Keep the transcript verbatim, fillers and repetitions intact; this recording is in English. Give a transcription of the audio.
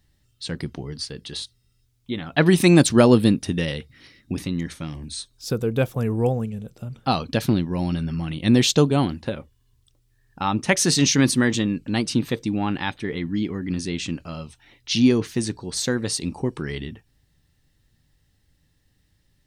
circuit boards that just, you know, everything that's relevant today within your phones. So they're definitely rolling in it then. Oh, definitely rolling in the money. And they're still going too. Um, Texas Instruments emerged in nineteen fifty-one after a reorganization of Geophysical Service Incorporated.